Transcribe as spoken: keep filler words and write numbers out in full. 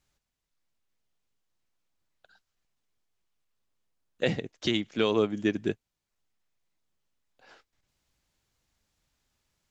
Evet, keyifli olabilirdi.